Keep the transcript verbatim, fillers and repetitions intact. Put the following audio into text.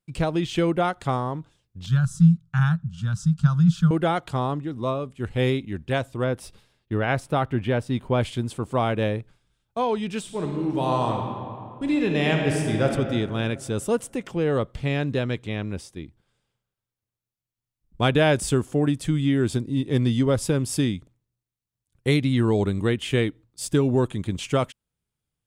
kelly show dot com. Jesse at jesse kelly show dot com. Your love, your hate, your death threats, your Ask Doctor Jesse questions for Friday. Oh, you just want to move on. We need an amnesty. That's what the Atlantic says. Let's declare a pandemic amnesty. My dad served forty-two years in, in the U S M C. eighty-year-old in great shape, still working construction.